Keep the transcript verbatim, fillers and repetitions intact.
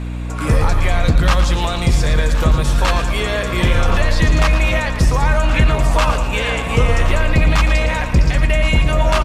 I got a girl, your money say that's dumb as fuck, yeah, yeah. That shit make me happy, so I don't get no fuck, yeah, yeah. Young nigga make me happy, every day he go up.